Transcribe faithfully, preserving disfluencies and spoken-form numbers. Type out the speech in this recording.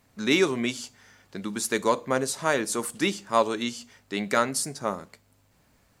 Lehre mich, denn du bist der Gott meines Heils, auf dich harre ich den ganzen Tag.